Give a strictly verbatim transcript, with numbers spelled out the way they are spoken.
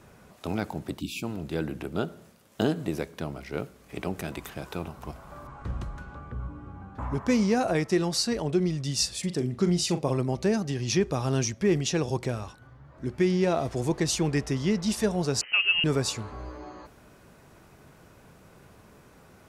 Dans la compétition mondiale de demain, un des acteurs majeurs est donc un des créateurs d'emplois. Le P I A a été lancé en deux mille dix suite à une commission parlementaire dirigée par Alain Juppé et Michel Rocard. Le P I A a pour vocation d'étayer différents aspects de l'innovation.